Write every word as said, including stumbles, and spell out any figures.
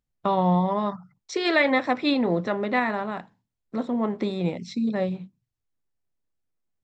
อ๋อชื่ออะไรนะคะพี่หนูจำไม่ได้แล้วล่ะรัฐมนตรีเนี่ยชื่ออะไร